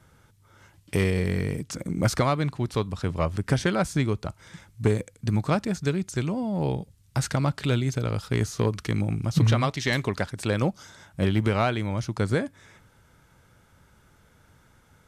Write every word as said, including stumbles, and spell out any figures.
הסכמה בין קבוצות בחברה, וקשה להשיג אותה. בדמוקרטיה הסדרית זה לא הסכמה כללית על ערכי יסוד, כמו מסוג שאמרתי שאין כל כך אצלנו, ליברלים או משהו כזה,